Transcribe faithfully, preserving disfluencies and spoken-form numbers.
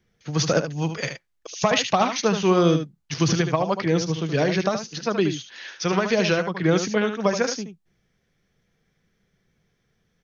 Você tá, faz parte da sua, de você levar uma criança na sua viagem, já, tá, já saber isso. Você não vai viajar com a criança e imaginando que não vai ser assim.